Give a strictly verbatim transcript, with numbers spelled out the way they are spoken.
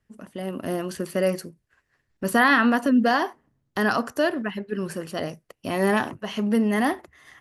افلام آه مسلسلاته. بس انا عامه بقى، انا اكتر بحب المسلسلات. يعني انا بحب ان انا